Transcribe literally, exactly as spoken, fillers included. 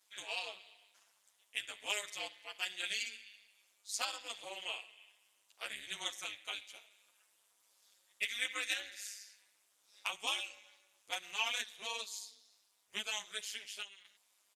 to all. In the words of Patanjali, Sarvabhauma, or universal culture. It represents a world where knowledge flows without restriction